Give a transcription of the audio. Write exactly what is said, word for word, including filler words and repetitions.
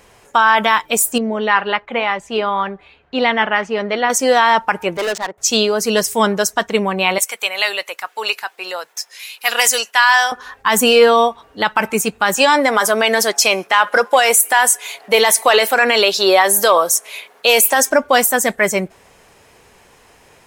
para estimular la creación y la narración de la ciudad a partir de los archivos y los fondos patrimoniales que tiene la Biblioteca Pública Piloto. El resultado ha sido la participación de más o menos ochenta propuestas, de las cuales fueron elegidas dos. Estas propuestas se presentaron